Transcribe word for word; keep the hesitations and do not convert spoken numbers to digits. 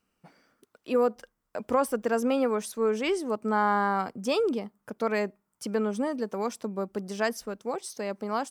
И вот просто ты размениваешь свою жизнь вот на деньги, которые тебе нужны для того, чтобы поддержать свое творчество. Я поняла, что